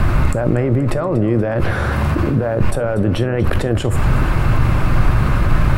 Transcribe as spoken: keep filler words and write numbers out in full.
That may be telling you that, that uh, the genetic potential